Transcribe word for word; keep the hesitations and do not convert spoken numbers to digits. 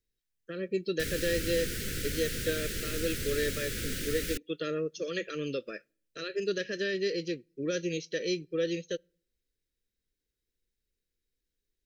তারা কিন্তু দেখা যায় যে এই যে একটা ট্রাভেল করে বা একটু ঘুরে কিন্তু তারা হচ্ছে অনেক আনন্দ পায়। তারা কিন্তু দেখা যায় যে এই যে ঘোরা জিনিসটা, এই ঘোরা জিনিসটা